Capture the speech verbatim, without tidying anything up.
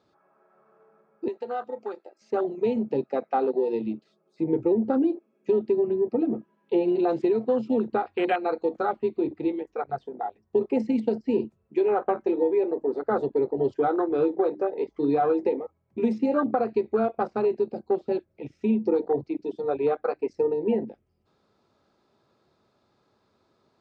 Con esta nueva propuesta se aumenta el catálogo de delitos. Si me pregunta a mí, yo no tengo ningún problema. En la anterior consulta era narcotráfico y crímenes transnacionales. ¿Por qué se hizo así? Yo no era parte del gobierno, por si acaso, pero como ciudadano me doy cuenta, he estudiado el tema. Lo hicieron para que pueda pasar, entre otras cosas, el, el filtro de constitucionalidad para que sea una enmienda.